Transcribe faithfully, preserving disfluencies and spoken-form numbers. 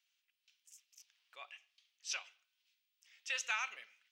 Godt. Så, til at starte med,